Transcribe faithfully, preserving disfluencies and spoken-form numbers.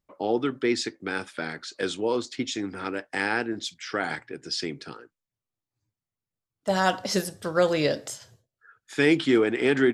all their basic math facts, as well as teaching them how to add and subtract at the same time. That is brilliant. Thank you. And Andrea,